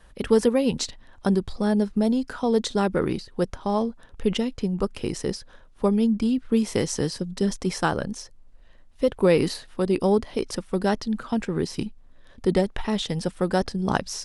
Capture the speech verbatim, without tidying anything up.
It was arranged on the plan of many college libraries with tall, projecting bookcases forming deep recesses of dusty silence, fit graves for the old hates of forgotten controversy, the dead passions of forgotten lives.